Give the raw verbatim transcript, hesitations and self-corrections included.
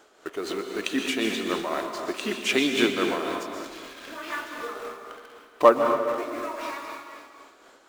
Because they keep changing their minds. They keep changing their minds. Pardon?